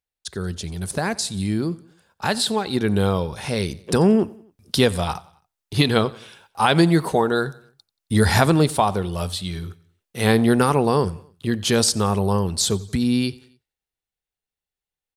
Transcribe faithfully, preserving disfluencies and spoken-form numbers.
discouraging. And if that's you, I just want you to know, hey, don't give up. You know, I'm in your corner. Your Heavenly Father loves you, and you're not alone. You're just not alone. So be